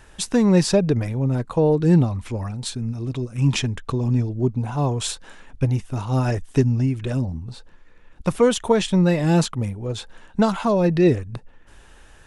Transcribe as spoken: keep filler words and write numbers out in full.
First thing they said to me when I called in on Florence in the little ancient colonial wooden house beneath the high, thin-leaved elms, the first question they asked me was not how I did,